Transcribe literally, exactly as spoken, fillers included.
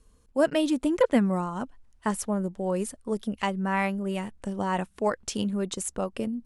"What made you think of them, Rob?" asked one of the boys, looking admiringly at the lad of fourteen who had just spoken.